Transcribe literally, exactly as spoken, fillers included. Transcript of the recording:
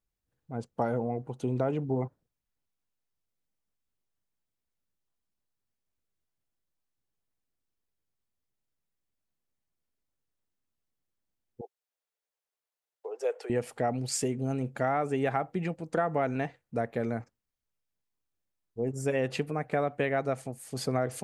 Mas, pá, é uma oportunidade boa. Pois é, tu ia ficar mocegando em casa e ia rapidinho pro trabalho, né? Daquela. Pois é, tipo naquela pegada fu- funcionário